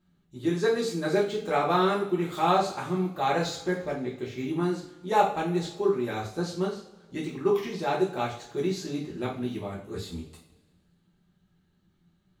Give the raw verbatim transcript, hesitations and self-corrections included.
ییٚلہِ زن أسۍ نظر چھِ تراوان کُنہِ خاص اہم کارس پٮ۪ٹھ پننہِ کٔشیٖرِ منٛز یا پننِس کُل ریاستس منٛز ییٚتِکۍ لُکھ چھِ زیادٕ کاشتکٲری سۭتۍ لبنہٕ یِوان ٲسۍمٕتۍ۔